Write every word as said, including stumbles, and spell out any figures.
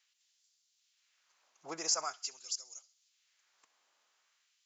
Выбери сама тему для разговора.